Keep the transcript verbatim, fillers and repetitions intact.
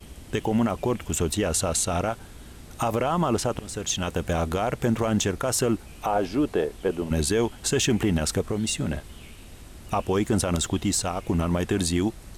De comun acord cu soția sa, Sara, Avraam a lăsat-o însărcinată pe Agar pentru a încerca să-l ajute pe Dumnezeu să-și împlinească promisiunea. Apoi, când s-a născut Isaac un an mai târziu,